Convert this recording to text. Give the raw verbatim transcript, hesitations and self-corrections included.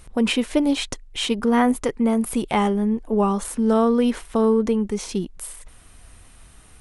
When she finished, she glanced at Nancy Ellen while slowly folding the sheets.